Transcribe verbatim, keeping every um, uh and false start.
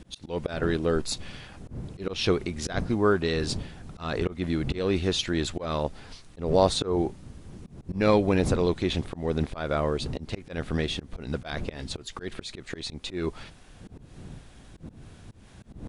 low battery alerts. It'll show exactly where it is. Uh, it'll give you a daily history as well. It'll also know when it's at a location for more than five hours and take that information and put it in the back end. So it's great for skip tracing too.